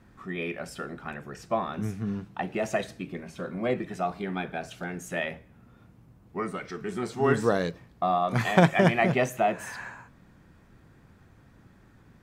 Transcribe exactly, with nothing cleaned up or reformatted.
create a certain kind of response. Mm-hmm. I guess I speak in a certain way because I'll hear my best friend say, "What is that, your business voice?" Right. Um, and, I mean, I guess that's